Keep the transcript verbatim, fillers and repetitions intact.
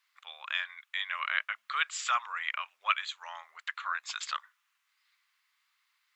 and, you know, a, a good summary of what is wrong with the current system.